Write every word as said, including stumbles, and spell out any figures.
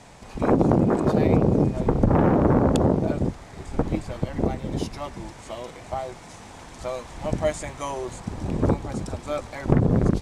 change. Like, that is a piece of everybody in the struggle. So if I, so if one person goes, one person comes up, everybody